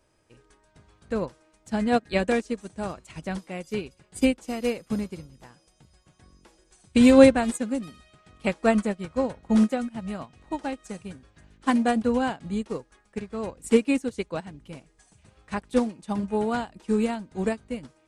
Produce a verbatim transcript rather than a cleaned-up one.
또 저녁 여덟 시부터 자정까지 세 차례 보내드립니다. 비오의 방송은 객관적이고 공정하며 포괄적인 한반도와 미국 그리고 세계 소식과 함께 각종 정보와 교양, 오락 등